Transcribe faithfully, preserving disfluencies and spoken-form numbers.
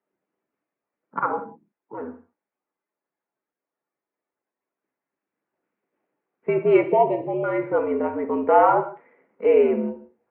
Ah, bueno. Sí, sí, estaba pensando eso mientras me contabas. eh,